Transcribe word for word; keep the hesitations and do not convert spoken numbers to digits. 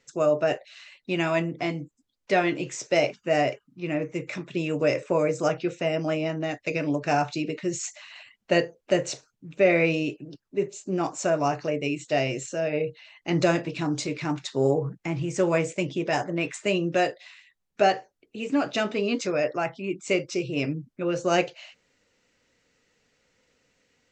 well, but, you know, and, and don't expect that, you know, the company you work for is like your family and that they're going to look after you, because that that's very, it's not so likely these days. So, and don't become too comfortable. And he's always thinking about the next thing, but, but he's not jumping into it. Like you said to him, it was like,